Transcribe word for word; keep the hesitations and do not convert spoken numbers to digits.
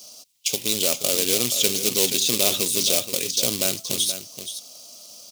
Çok uzun cevaplar veriyorum. Süremiz de dolduğu için daha hızlı cevaplar geçeceğim. Ben konuştum.